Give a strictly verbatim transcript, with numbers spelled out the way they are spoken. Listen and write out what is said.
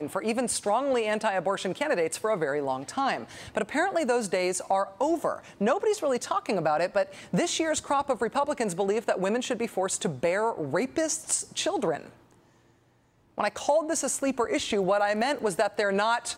for even strongly anti-abortion candidates for a very long time. But apparently those days are over. Nobody's really talking about it, but this year's crop of Republicans believe that women should be forced to bear rapists' children. When I called this a sleeper issue, what I meant was that they're not